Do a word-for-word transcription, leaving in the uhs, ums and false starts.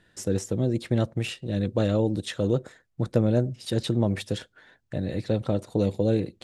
İster istemez iki bin altmış yani bayağı oldu çıkalı. Muhtemelen hiç açılmamıştır. Yani ekran kartı kolay kolay